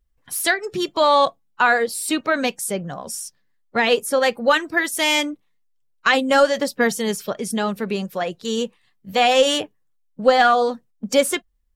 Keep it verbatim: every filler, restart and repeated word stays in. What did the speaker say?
certain people are super mixed signals, right? So like one person, I know that this person is is known for being flaky. They will disappear